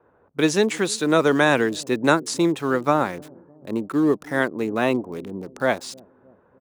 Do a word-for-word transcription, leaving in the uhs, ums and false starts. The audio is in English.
But his interest in other matters did not seem to revive, and he grew apparently languid and depressed.